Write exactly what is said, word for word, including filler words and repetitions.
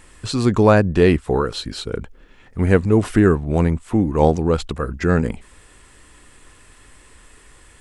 "This is a glad day for us," he said, "and we have no fear of wanting food all the rest of our journey."